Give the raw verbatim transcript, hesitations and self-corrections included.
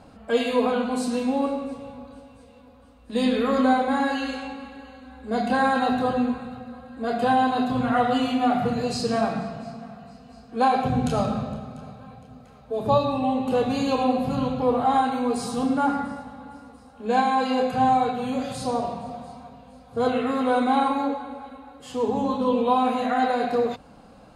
أيها المسلمون، للعلماء مكانة مكانة عظيمة في الإسلام لا تنكر، وفضل كبير في القرآن والسنة لا يكاد يحصر، فالعلماء شهود الله على توحيده